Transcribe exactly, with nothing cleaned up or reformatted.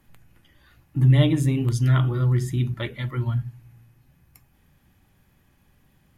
The magazine was not well received by everyone.